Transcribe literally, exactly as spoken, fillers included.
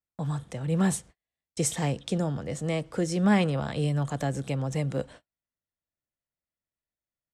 思っております。実際昨日もですね、くじまえには家の片付けも全部